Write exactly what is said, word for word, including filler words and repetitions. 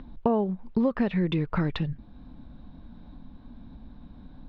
Oh, look at her, dear Carton.